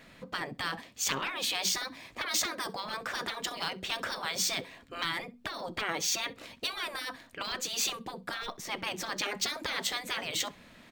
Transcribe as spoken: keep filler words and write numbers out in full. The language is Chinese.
版的小二学生，他们上的国文课当中有一篇课文是蛮豆大仙，因为呢逻辑性不高，所以被作家张大春在脸书